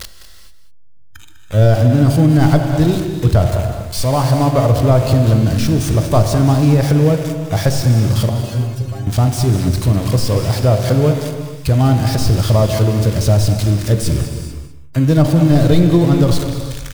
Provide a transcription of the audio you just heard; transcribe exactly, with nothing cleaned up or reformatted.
عندنا اخونا عبد وتاتا. الصراحه ما بعرف، لكن لما اشوف لقطات سينمائيه حلوه احس ان الاخراج فانتسي لما تكون القصه والاحداث حلوه، كمان احس الاخراج حلو مثل اساسن كريد اكزيو. عندنا اخونا رينجو اندرسكور